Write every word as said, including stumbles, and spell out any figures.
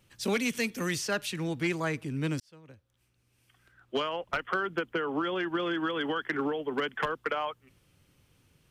So what do you think the reception will be like in Minnesota? Well, I've heard that they're really, really, really working to roll the red carpet out.